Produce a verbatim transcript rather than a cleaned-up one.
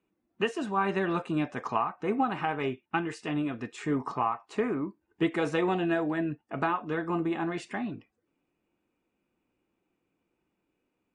This is why they're looking at the clock. They want to have a understanding of the true clock too, because they want to know when about they're going to be unrestrained.